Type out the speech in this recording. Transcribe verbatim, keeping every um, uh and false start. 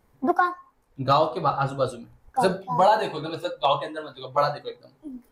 दुकान गांव के आजू बाजू में, बड़ा देखो एकदम, गांव के अंदर मत देखो, बड़ा देखो एकदम।